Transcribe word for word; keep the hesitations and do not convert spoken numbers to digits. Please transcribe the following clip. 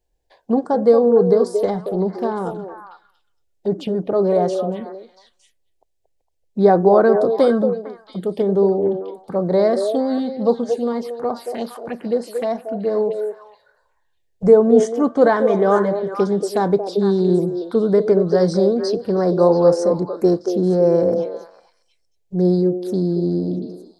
Nunca deu, deu certo, nunca eu tive progresso, né? E agora eu tô tendo, eu tô tendo progresso e vou continuar esse processo para que dê certo, deu de eu me estruturar melhor, né? Porque a gente sabe que tudo depende da gente, que não é igual a C L T, que é meio que